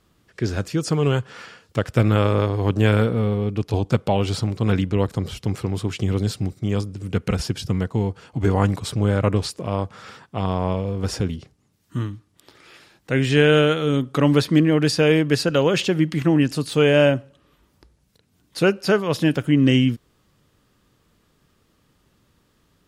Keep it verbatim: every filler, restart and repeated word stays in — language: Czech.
Chris Hadfield se jmenuje, tak ten hodně do toho tepal, že se mu to nelíbilo, jak tam v tom filmu jsou všichni hrozně smutní a v depresi, přitom jako objevování kosmu je radost a, a veselí. Hmm. Takže krom Vesmírné Odyssey by se dalo ještě vypíchnout něco, co je co je, co je vlastně takový nej